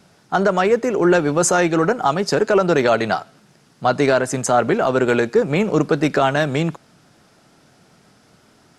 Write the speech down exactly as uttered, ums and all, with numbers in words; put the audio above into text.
அந்த மையத்தில் உள்ள விவசாயிகளுடன் அமைச்சர் கலந்துரையாடினார். மத்திய அரசின் சார்பில் அவர்களுக்கு மீன் உற்பத்திக்கான மீன்